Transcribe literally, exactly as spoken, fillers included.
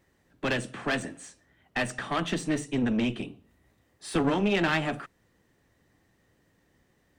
but as presence, as consciousness in the making. Saromi and I have